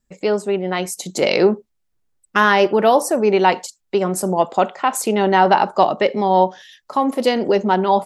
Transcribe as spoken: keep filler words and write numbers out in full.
it feels really nice to do. I would also really like to be on some more podcasts, you know, now that I've got a bit more confident with my North